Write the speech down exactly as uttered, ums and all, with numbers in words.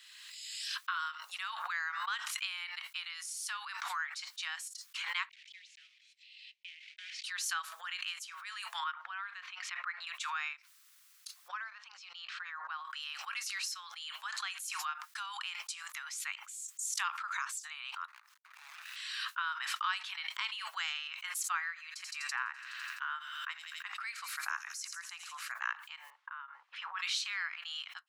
Um, you know, where a month in, it is so important to just connect with yourself and ask yourself what it is you really want. What are the things that bring you joy? What are the things you need for your well-being? What does your soul need? What lights you up? Go and do those things. Stop procrastinating on them. Um, if I can in any way inspire you to do that, um, I'm, I'm grateful for that. I'm super thankful for that. And um, if you want to share any of